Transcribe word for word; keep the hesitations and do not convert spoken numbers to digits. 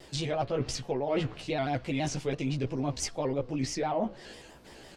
de relatório psicológico, que a criança foi atendida por uma psicóloga policial.